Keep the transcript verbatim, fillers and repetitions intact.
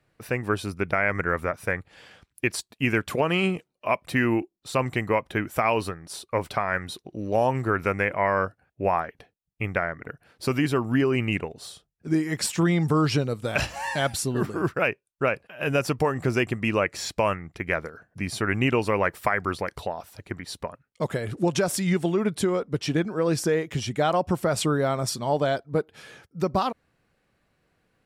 thing versus the diameter of that thing. It's either twenty up to, some can go up to thousands of times longer than they are wide in diameter. So these are really needles. The extreme version of that. Absolutely. Right, right. And that's important because they can be like spun together. These sort of needles are like fibers like cloth that can be spun. Okay. Well, Jesse, you've alluded to it, but you didn't really say it because you got all professory on us and all that. But the bottom